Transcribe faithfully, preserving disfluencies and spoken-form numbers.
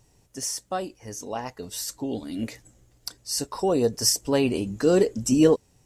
Despite his lack of schooling, Sequoyah displayed a good deal